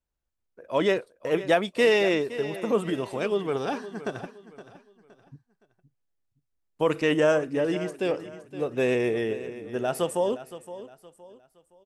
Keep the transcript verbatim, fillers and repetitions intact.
Oye, eh, ya vi que te gustan los videojuegos, ¿verdad? Porque ya, ya dijiste lo de, de Last of Us.